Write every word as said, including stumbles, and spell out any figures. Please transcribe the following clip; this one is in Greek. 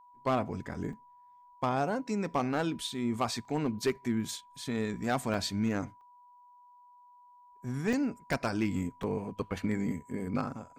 πάρα πολύ καλή, παρά την επανάληψη βασικών objectives σε διάφορα σημεία, δεν καταλήγει το, το παιχνίδι να,